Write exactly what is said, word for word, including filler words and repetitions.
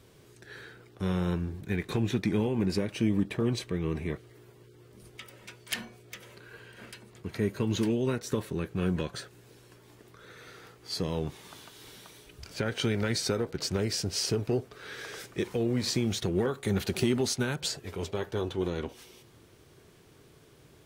Um, and it comes with the ohm, and there's actually a return spring on here. Okay, it comes with all that stuff for like nine bucks. So it's actually a nice setup. It's nice and simple. It always seems to work, and if the cable snaps, it goes back down to an idle.